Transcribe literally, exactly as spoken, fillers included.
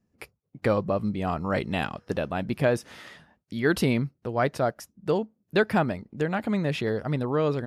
go above and beyond right now at the deadline, because your team, the White Sox, they'll they're coming. They're not coming this year. I mean, the Royals are